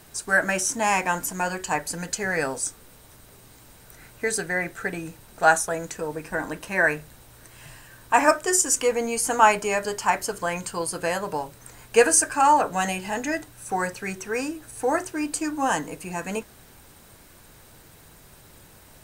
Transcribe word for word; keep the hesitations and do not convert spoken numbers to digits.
It's where it may snag on some other types of materials. Here's a very pretty glass laying tool we currently carry. I hope this has given you some idea of the types of laying tools available. Give us a call at one eight hundred, four three three, four three two one if you have any